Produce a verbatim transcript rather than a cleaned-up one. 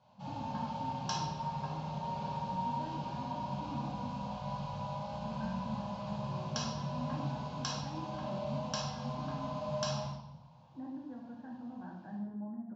Nel millenottocentovananta, nel momento